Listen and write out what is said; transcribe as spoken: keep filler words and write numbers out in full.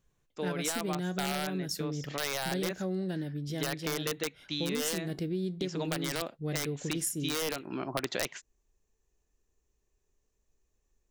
historia basada en hechos reales, ya que el detective y su compañero existieron, mejor dicho, existieron